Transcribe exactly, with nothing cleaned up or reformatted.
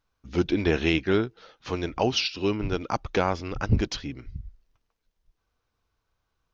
wird in der Regel von den ausströmenden Abgasen angetrieben.